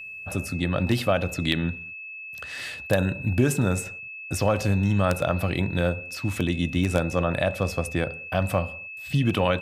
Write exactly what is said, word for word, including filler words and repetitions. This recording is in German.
weiterzugeben, an dich weiterzugeben. Denn ein Business sollte niemals einfach irgendeine zufällige Idee sein, sondern etwas, was dir einfach viel bedeutet,